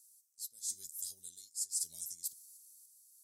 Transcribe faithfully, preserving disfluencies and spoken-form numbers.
especially with the whole elite system. I think it's